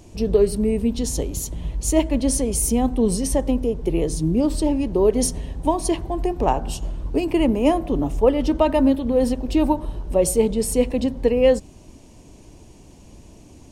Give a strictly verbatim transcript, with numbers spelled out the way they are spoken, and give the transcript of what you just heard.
de dois mil e vinte e seis. Cerca de seiscentos e setenta e três mil servidores vão ser contemplados. O incremento na folha de pagamento do Executivo vai ser de cerca de treze